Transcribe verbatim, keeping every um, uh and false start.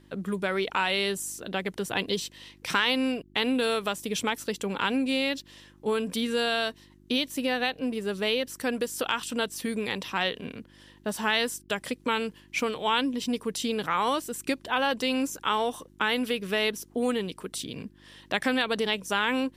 Blueberry Eis. Da gibt es eigentlich kein Ende, was die Geschmacksrichtung angeht. Und diese E-Zigaretten, diese Vapes, können bis zu achthundert Zügen enthalten. Das heißt, da kriegt man schon ordentlich Nikotin raus. Es gibt allerdings auch Einweg-Vapes ohne Nikotin. Da können wir aber direkt sagen,